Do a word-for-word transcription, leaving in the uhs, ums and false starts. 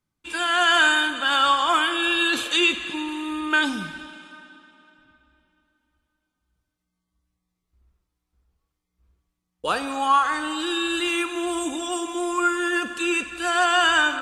ويعلمهم الكتاب